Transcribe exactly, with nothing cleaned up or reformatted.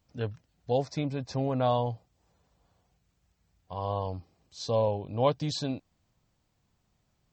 They're, both teams are two and oh. Um, so Northeastern